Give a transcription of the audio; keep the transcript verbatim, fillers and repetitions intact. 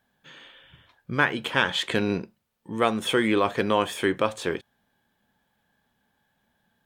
Matty Cash can run through you like a knife through butter.